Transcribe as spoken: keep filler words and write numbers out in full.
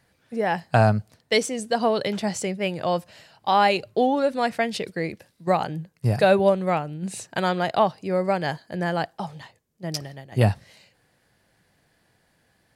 Yeah. Um, this is the whole interesting thing of I, all of my friendship group run, yeah. go on runs. And I'm like, oh, you're a runner. And they're like, oh, no, no, no, no, no, no. Yeah.